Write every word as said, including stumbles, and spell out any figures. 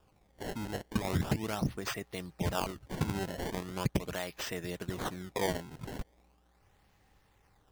Si la clausura fuese temporal, luego no podrá exceder de cinco años.